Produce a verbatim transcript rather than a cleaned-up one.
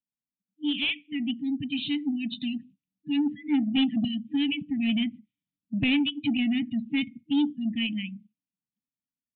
He adds that the competition watchdog's concern has been about service providers banding together to set themes or guidelines.